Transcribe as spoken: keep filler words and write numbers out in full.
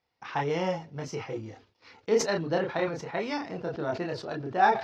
حياة مسيحية. اسأل مدرب حياة مسيحية، انت بتبعت لنا السؤال بتاعك